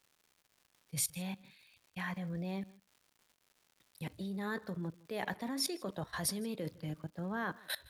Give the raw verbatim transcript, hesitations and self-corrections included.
ですね。いや、でもね、いや、いいなと思って、新しいことを始めるということは、